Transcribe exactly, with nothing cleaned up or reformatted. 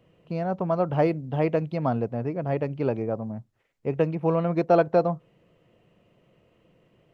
कि है ना, तो मतलब ढाई ढाई टंकी मान लेते हैं, ठीक है, ढाई टंकी लगेगा तुम्हें। एक टंकी फुल होने में कितना लगता है तो?